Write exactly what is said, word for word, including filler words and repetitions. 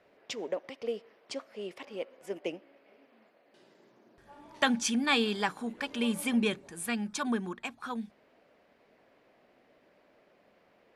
chủ động cách ly trước khi phát hiện dương tính. Tầng chín này là khu cách ly riêng biệt dành cho mười một ép không.